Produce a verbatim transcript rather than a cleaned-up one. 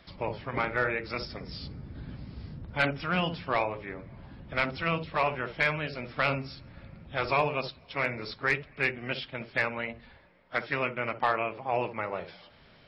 Well, for my very existence. I'm thrilled for all of you, and I'm thrilled for all of your families and friends. As all of us join this great big Michigan family, I feel I've been a part of all of my life.